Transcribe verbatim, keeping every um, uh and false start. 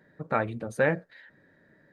Boa tarde, tá certo?